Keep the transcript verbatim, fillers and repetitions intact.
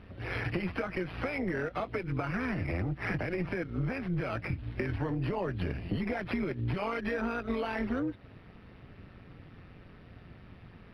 He stuck his finger up its behind, and he said, this duck is from Georgia. You got you a Georgia hunting license?